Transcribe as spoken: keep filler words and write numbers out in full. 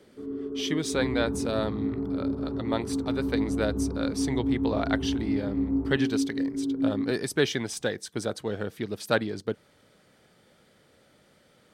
She was saying that, um, uh, amongst other things, that uh, single people are actually um, prejudiced against, um, especially in the States, because that's where her field of study is. But